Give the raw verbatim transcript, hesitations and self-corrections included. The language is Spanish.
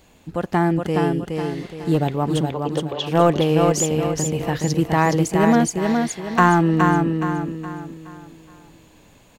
importante, importante y evaluamos, y evaluamos un poquito roles, roles eh, aprendizajes vitales y demás, y demás, y demás um, um, um,